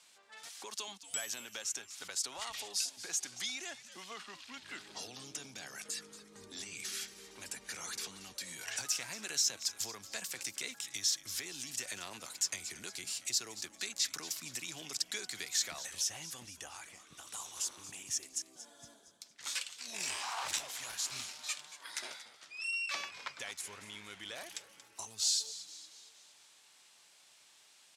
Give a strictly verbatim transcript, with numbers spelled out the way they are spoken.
Kortom, wij zijn de beste. De beste wafels, de beste bieren. Holland en Barrett. Leef met de kracht van de natuur. Het geheime recept voor een perfecte cake is veel liefde en aandacht. En gelukkig is er ook de Page Profi driehonderd keukenweegschaal. Er zijn van die dagen dat alles meezit. Of juist niet. Tijd voor nieuw meubilair? Alles